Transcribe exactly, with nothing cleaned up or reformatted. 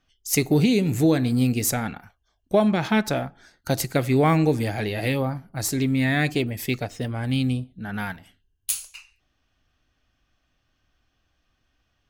Siku hii mvua ni nyingi sana, kwamba hata katika viwango vya hali ya hewa asilimia yake imefika themanini na nane.